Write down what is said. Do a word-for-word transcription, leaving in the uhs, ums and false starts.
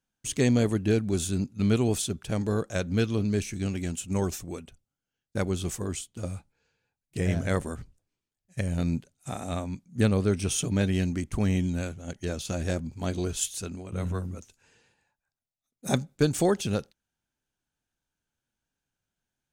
First game I ever did was in the middle of September at Midland, Michigan against Northwood. That was the first uh, game yeah. ever. And, um, you know, there are just so many in between. Uh, yes, I have my lists and whatever, mm-hmm. but I've been fortunate.